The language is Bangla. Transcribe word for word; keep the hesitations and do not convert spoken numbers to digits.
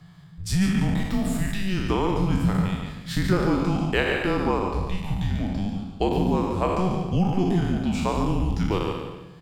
যে প্রকৃত ফিটিংয়ে দাঁড় ধরে থাকে সেটা হয়তো একটা বা দুটি খুঁটির মতো অথবা ধাতব বোরলকের মতো সাধারণ হতে পারে।